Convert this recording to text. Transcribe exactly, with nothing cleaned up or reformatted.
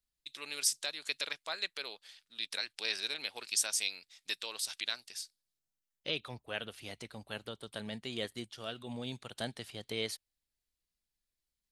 título universitario que te respalde, pero literal puedes ser el mejor quizás en de todos los aspirantes. Eh, concuerdo, fíjate, concuerdo totalmente y has dicho algo muy importante, fíjate, es